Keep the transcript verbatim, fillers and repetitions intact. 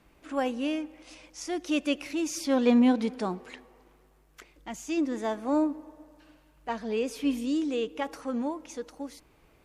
Déployer ce qui est écrit sur les murs du temple. Ainsi, nous avons parlé, suivi les quatre mots qui se trouvent